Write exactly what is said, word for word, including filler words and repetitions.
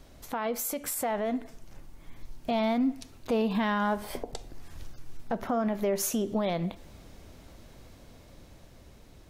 five, six, seven, and they have a pawn of their seat wind.